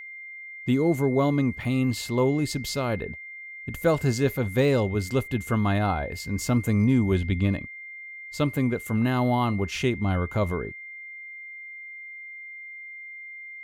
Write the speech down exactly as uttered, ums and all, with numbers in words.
The overwhelming pain slowly subsided. It felt as if a veil was lifted from my eyes and something new was beginning, something that from now on would shape my recovery.